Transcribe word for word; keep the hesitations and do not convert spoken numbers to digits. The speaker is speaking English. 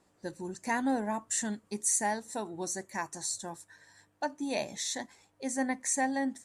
The volcano eruption itself was a catastrophe, but the ash is an excellent